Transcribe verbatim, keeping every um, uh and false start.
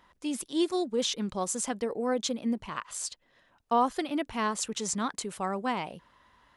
These evil wish impulses have their origin in the past, often in a past which is not too far away.